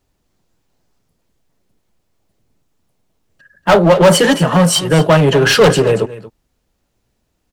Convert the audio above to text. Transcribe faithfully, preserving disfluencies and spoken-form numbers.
哎，我我其实挺好奇的，关于这个设计类的。